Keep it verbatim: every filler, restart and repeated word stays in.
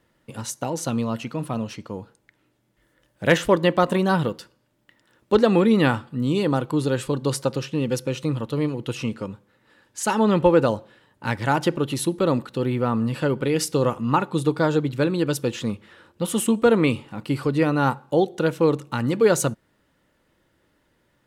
a stal sa miláčikom fanúšikov. Rashford nepatrí na hrot. Podľa Mourinha nie je Marcus Rashford dostatočne nebezpečným hrotovým útočníkom. Sám o ňom povedal: ak hráte proti súperom, ktorí vám nechajú priestor, Marcus dokáže byť veľmi nebezpečný. No sú súpermi, akí chodia na Old Trafford a neboja sa